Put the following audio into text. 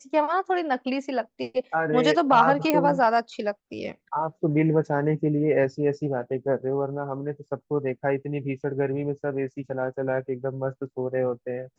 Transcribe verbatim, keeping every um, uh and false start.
की हवा ना थोड़ी नकली सी लगती है। अरे मुझे तो बाहर आप की तो हवा ज्यादा अच्छी लगती है। आप तो बिल बचाने के लिए ऐसी ऐसी बातें कर रहे हो, वरना हमने तो सबको देखा इतनी भीषण गर्मी में सब एसी चला चला के एकदम मस्त सो रहे होते हैं।